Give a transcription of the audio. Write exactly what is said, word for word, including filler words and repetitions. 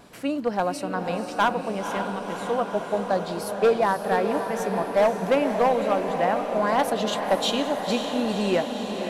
fim do relacionamento, estava conhecendo uma pessoa, por conta disso, ele a atraiu para esse motel, vendou os olhos dela com essa justificativa de que iria